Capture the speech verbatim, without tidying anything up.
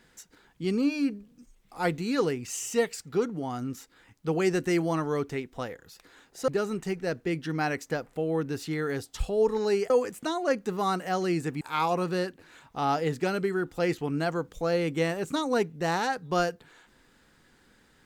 You need, ideally, six good ones the way that they want to rotate players. So it doesn't take that big dramatic step forward this year is totally, so it's not like Devon Ellis, if he's out of it, uh, is going to be replaced, will never play again. It's not like that, but